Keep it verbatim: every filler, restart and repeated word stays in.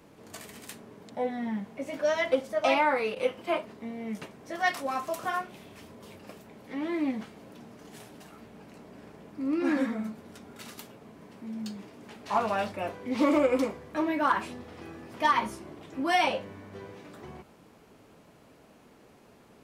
Um, is it good? It's it airy. Like, it tastes. Mm. Is it like waffle cone? Mmm. Mmm. Mm. I don't like it. Oh my gosh. Guys, wait.